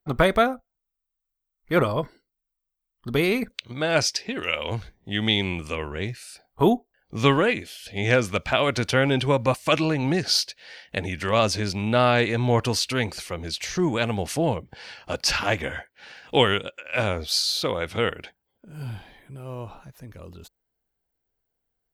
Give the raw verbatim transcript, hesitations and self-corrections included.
The paper? You know. The bee? Masked hero? You mean the Wraith? Who? The Wraith. He has the power to turn into a befuddling mist, and he draws his nigh-immortal strength from his true animal form, a tiger. Or, uh, so I've heard. Uh, you know, I think I'll just...